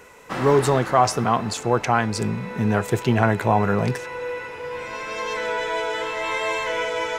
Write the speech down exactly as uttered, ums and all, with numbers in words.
Roads only cross the mountains four times in, in their fifteen hundred kilometer length.